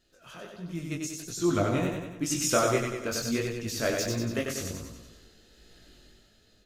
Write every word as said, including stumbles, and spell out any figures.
Halten wir jetzt so lange, bis ich sage, dass wir die Seiten wechseln.